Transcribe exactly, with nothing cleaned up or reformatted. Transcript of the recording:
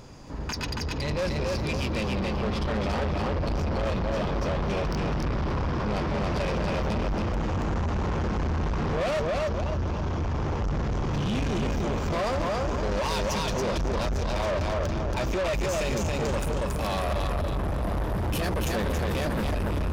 And there's a squeaky thing when they first turn it on. It's all good. I'm not going to tell you that. What? What? Beautiful car? Lots of torque. Lots of power. I feel like this thing is full of uh, camper trailer. Camper trailer.